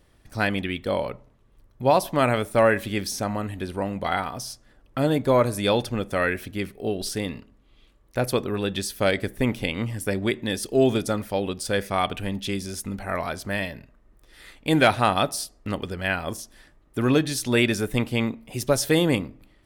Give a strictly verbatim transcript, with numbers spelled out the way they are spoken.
claiming to be God. Whilst we might have authority to forgive someone who does wrong by us, only God has the ultimate authority to forgive all sin. That's what the religious folk are thinking as they witness all that's unfolded so far between Jesus and the paralysed man. In their hearts, not with their mouths, the religious leaders are thinking, he's blaspheming.